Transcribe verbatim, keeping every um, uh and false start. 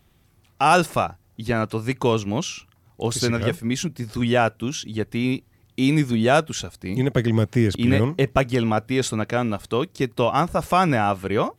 Α, για να το δει κόσμος, ώστε Φυσικά. να διαφημίσουν τη δουλειά τους, γιατί είναι η δουλειά τους αυτή. Είναι επαγγελματίες πλέον. Είναι επαγγελματίες στο να κάνουν αυτό και το αν θα φάνε αύριο